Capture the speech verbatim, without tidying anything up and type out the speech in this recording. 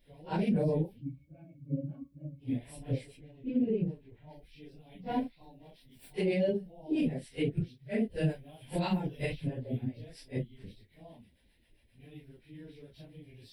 I know yes, he still, he has taken better, far better than I expected.